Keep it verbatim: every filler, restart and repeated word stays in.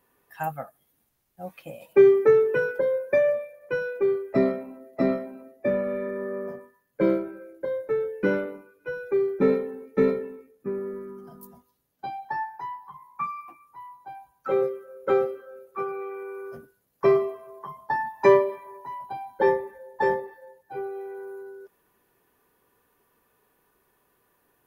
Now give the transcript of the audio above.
cover. Okay.